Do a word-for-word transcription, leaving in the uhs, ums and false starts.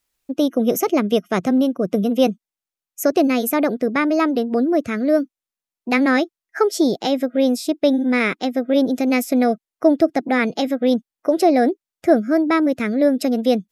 công ty cùng hiệu suất làm việc và thâm niên của từng nhân viên. Số tiền này dao động từ ba mươi lăm đến bốn mươi tháng lương. Đáng nói, không chỉ Evergreen Shipping mà Evergreen International cùng thuộc tập đoàn Evergreen cũng chơi lớn, thưởng hơn ba mươi tháng lương cho nhân viên.